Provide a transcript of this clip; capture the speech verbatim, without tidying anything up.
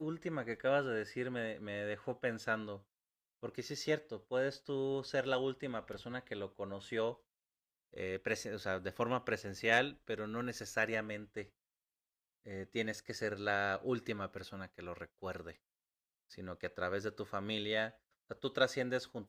última que acabas de decir me, me dejó pensando, porque sí es cierto, puedes tú ser la última persona que lo conoció eh, presen- o sea, de forma presencial, pero no necesariamente eh, tienes que ser la última persona que lo recuerde, sino que a través de tu familia, o sea, tú trasciendes jun-